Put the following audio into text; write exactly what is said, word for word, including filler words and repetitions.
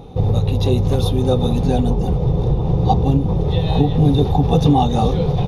बाकीच्या इतर सुविधा बघितल्यानंतर आपण खूप म्हणजे खूपच मागे आहोत.